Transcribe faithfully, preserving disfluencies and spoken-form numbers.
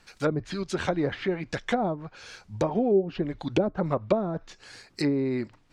והמציאות צריכה ליישר את הקו, ברור שנקודת המבט אה,